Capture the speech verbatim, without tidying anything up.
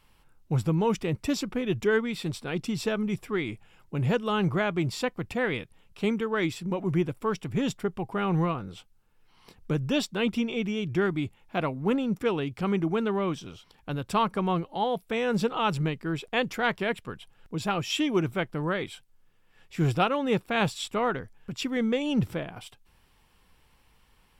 was the most anticipated Derby since nineteen seventy-three, when headline-grabbing Secretariat came to race in what would be the first of his Triple Crown runs. But this nineteen eighty-eight Derby had a winning filly coming to win the Roses, and the talk among all fans and oddsmakers and track experts was how she would affect the race. She was not only a fast starter, but she remained fast.